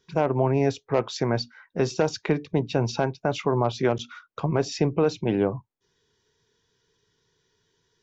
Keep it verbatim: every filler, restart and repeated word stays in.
d'harmonies pròximes és descrit mitjançant transformacions, com més simples millor.